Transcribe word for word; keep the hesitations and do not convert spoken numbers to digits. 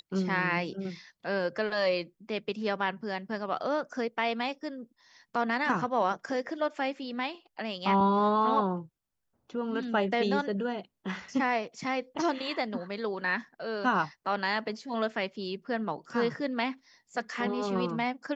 อืใช่มเออก็เลยได้ไปเที่ยวบ้านเพื่อนเพื่อนก็บอกเออเคยไปไหมขึ้นตอนนั้นอ่ะเขาบอกค่ะว่าเคยขึ้นรถไฟฟรีไหมอะไรอย่างอ๋อเงี้ยเนาะช่วงอืมรถไฟฟรีแต่นนซะด้วย ใช่ใช่ตอนนี้แต่หนูไม่รู้นะเออ ค่ะตอนนั้นเป็นช่วงรถไฟฟรีเพื่อนบอกเคยขึ้นค่ะไหมสักครั้งในชีวิตไหมอ๋อ